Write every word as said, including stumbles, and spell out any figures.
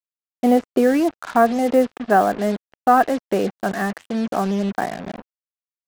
In its theory of cognitive development, thought is based on actions on the environment.